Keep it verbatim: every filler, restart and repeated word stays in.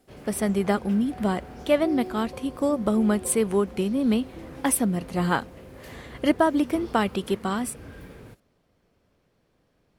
पसंदीदा उम्मीदवार Kevin McCarthy को बहुमत से वोट देने में असमर्थ रहा। रिपब्लिकन पार्टी के पास